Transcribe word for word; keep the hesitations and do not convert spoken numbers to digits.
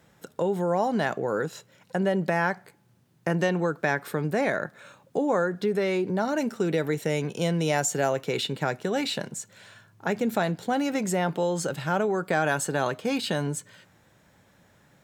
the overall net worth and then back and then work back from there? Or do they not include everything in the asset allocation calculations? I can find plenty of examples of how to work out asset allocations